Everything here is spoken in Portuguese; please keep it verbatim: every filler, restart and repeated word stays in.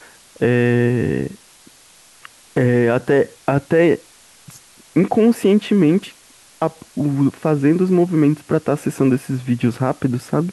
É, é, até, até inconscientemente a- o- fazendo os movimentos para estar acessando esses vídeos rápidos, sabe?